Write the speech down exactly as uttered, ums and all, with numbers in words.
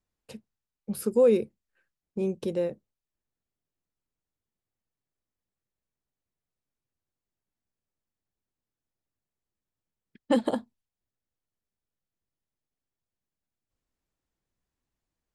結構すごい人気で。